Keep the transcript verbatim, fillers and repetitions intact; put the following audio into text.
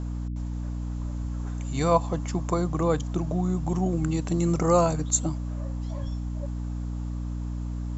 я хочу поиграть в другую игру мне это не нравится